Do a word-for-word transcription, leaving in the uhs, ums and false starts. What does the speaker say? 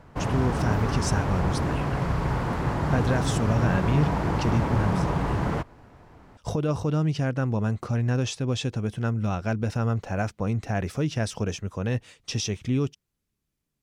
تو فهمید که سربار روز نیاره. بعد رفت سراغ امیر که دید اونم خوابه. خدا خدا میکردم با من کاری نداشته باشه تا بتونم لااقل بفهمم طرف با این تعریفایی که از خودش میکنه چه شکلی و